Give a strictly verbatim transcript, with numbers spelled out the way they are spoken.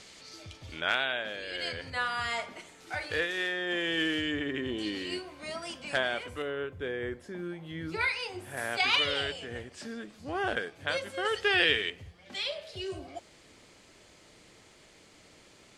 Nice. You did not. Are you? Hey. Did you really do Happy this? birthday to you. You're insane. Happy birthday to you. What? Happy this birthday. Is, thank you.